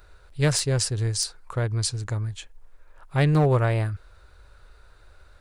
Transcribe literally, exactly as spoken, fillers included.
"Yes, yes, it is," cried Missus Gummidge. "I know what I am."